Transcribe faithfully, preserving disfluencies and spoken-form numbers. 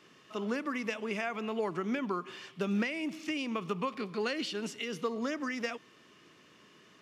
The liberty that we have in the Lord. Remember, the main theme of the book of Galatians is the liberty that